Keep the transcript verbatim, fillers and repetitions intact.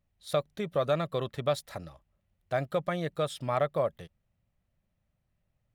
ଶକ୍ତି ପ୍ରଦାନ କରୁଥିବା ସ୍ଥାନ, ତାଙ୍କ ପାଇଁ ଏକ ସ୍ମାରକ ଅଟେ ।